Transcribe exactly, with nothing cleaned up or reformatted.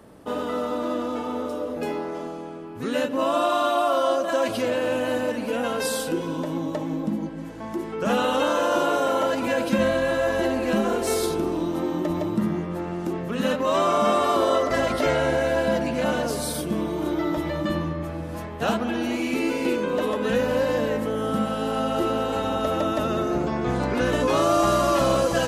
Βλέπω τα χέρια σου, τα άγια χέρια σου, βλέπω τα χέρια σου, τα πληγωμένα. Βλέπω τα